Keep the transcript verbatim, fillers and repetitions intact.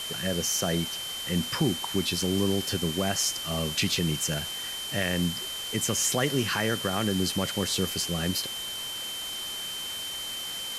I have a site in Puc, which is a little to the west of Chichen Itza. And it's a slightly higher ground and there's much more surface limestone.